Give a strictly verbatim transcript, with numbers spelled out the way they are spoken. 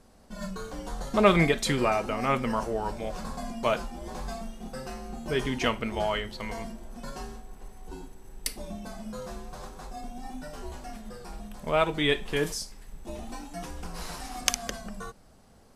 None of them get too loud, though. None of them are horrible. But they do jump in volume, some of them. Well, that'll be it, kids.